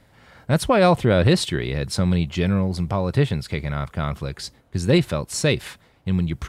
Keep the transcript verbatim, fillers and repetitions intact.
That's why all throughout history you had so many generals and politicians kicking off conflicts, because they felt safe. And when you